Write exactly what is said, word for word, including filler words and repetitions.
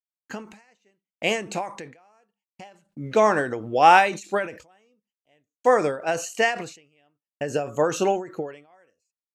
compassion, and talk to God have garnered widespread acclaim and further establishing him as a versatile recording artist.